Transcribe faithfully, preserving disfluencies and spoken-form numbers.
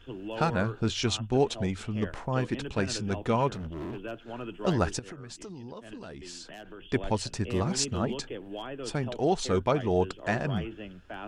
Hannah has just bought me from the private place in the garden wall a letter from Mister Lovelace, deposited last night, signed also by Lord M.